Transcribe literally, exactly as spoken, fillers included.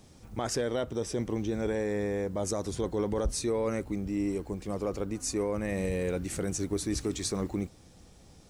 Ma se il rap da sempre un genere basato sulla collaborazione, quindi ho continuato la tradizione e la differenza di questo disco è che ci sono alcuni